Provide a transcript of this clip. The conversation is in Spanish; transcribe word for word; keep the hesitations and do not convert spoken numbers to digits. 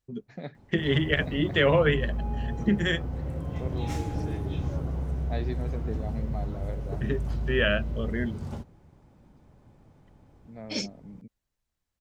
Y a ti te odia. Horrible, sí. Ahí sí me sentiría muy mal, la verdad. Sí, ah, horrible. No, no.